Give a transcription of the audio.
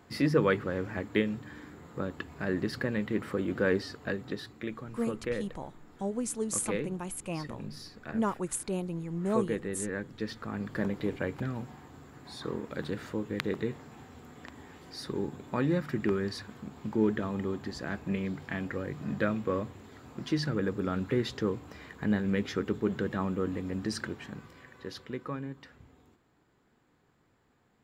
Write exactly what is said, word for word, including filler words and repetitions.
This is a Wi-Fi I've hacked in, but I'll disconnect it for you guys. I'll just click on Great forget. People always lose okay. something by scandal, notwithstanding your millions. Forget it. I just can't connect it right now, so I just forgetted it. So all you have to do is go download this app named Android Dumper, which is available on Play Store, and I'll make sure to put the download link in description. Just click on it.